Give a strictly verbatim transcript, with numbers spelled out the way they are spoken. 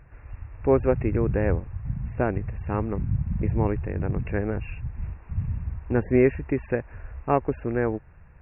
pozvati ljude, evo, stanite sa mnom, izmolite jedan očenaš, nasmiješiti se, ako su ne u